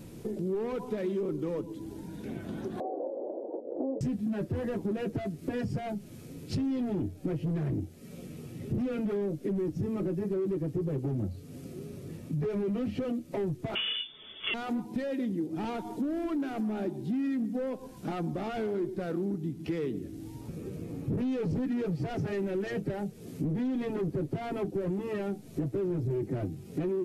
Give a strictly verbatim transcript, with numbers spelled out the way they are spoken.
kuota hiyo ndoto. Sisi tunataka kuleta pesa chini mashinani. Hiyo ndio imesema katika ile katiba ya Bomas. Devolution of power. I'm telling you, hakuna majimbo ambayo itarudi Kenya. Hiyo C D F sasa inaleta mbili nukta tano kwa mia ya pesa za serikali. Yani